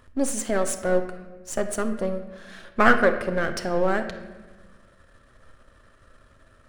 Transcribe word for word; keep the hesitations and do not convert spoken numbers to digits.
Missus Hale spoke, said something. Margaret could not tell what.